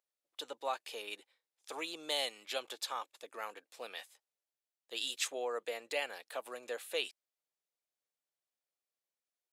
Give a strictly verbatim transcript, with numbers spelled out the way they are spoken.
to the blockade, three men jumped atop the grounded Plymouth. They each wore a bandana covering their face.